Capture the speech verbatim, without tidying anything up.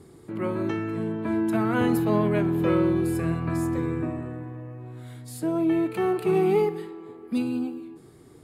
Broken times forever frozen still, so you can keep me